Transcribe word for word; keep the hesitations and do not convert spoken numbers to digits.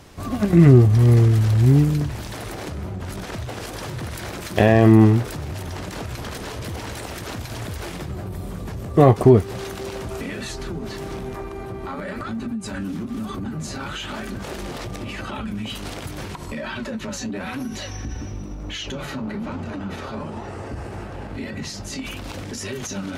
ähm. Oh, cool. Er ist tot. Aber er konnte mit seinem Blut noch Mansach schreiben. Ich frage mich, er hat etwas in der Hand. Stoff vom Gewand einer Frau. Wer ist sie? Seltsame